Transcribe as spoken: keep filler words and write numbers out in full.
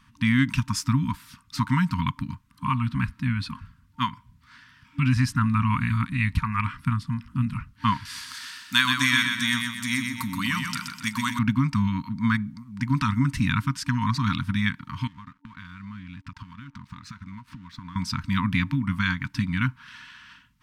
Det är ju en katastrof. Så kan man ju inte hålla på. Alla utom ett i U S A. Ja. Och det sistnämnda då är, är ju Kanada, för den som undrar. Ja. Nej, och det, det, det, det går ju inte. Det går, det går inte att, det går inte att argumentera för att det ska vara så heller. För det har och är möjligt att ha det utanför. Särskilt när man får sådana ansökningar. Och det borde väga tyngre.